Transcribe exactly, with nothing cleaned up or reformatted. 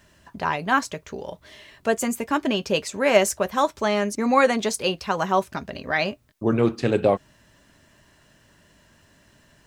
diagnostic tool. But since the company takes risk with health plans, you're more than just a telehealth company, right? We're no Teladoc.